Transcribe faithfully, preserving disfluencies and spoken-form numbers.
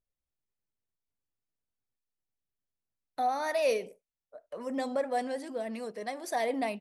अरे वो number one में जो गाने होते हैं ना वो सारे नाइनटीज